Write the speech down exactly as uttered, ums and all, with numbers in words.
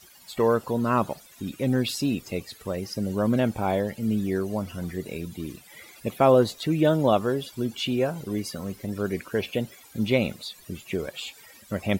Historical novel. The Inner Sea takes place in the Roman Empire in the year one hundred A D. It follows two young lovers, Lucia, a recently converted Christian, and James, who's Jewish. Northampton